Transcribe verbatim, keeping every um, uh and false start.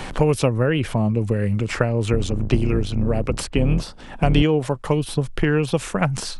Poets are very fond of wearing the trousers of dealers in rabbit skins and the overcoats of peers of France.